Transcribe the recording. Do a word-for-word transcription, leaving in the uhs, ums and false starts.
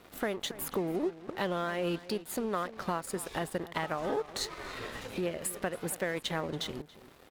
French at school, and I did some night classes as an adult. Yes, but it was very challenging.